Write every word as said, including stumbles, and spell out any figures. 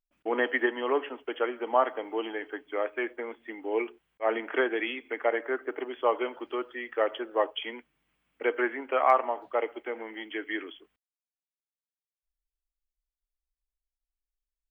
Un epidemiolog și un specialist de marcă în bolile infecțioase este un simbol al încrederii pe care cred că trebuie să o avem cu toții, că acest vaccin reprezintă arma cu care putem învinge virusul.